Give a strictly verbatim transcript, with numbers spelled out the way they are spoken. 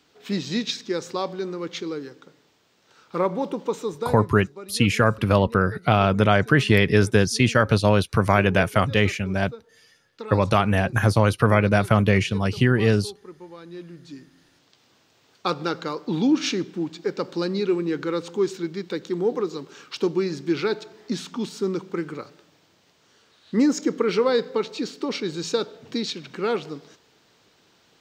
физически ослабленного человека. Corporate C Sharp developer uh, that I appreciate is that C Sharp has always provided that foundation that, or well, .dot net has always provided that foundation. Like here is. Однако лучший путь – это планирование городской среды таким образом, чтобы избежать искусственных преград. В Минске проживает почти сто шестьдесят тысяч граждан.